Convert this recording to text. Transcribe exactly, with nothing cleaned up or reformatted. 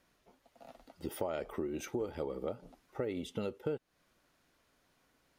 The fire crews were, however, praised on a personal